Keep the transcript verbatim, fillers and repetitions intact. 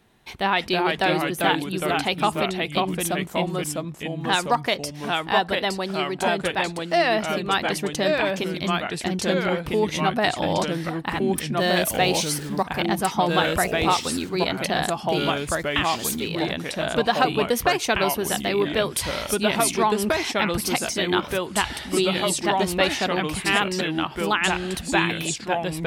The idea with those was that you would take off in some form of some form of rocket, uh, but then when you returned back to Earth, you might just return back in, in, in terms of a portion of it, or um, the space rocket as a whole might break apart when you re-enter the sphere. But the hope with the space shuttles was that they were built you know, strong and protected enough that we that the space shuttle can land back.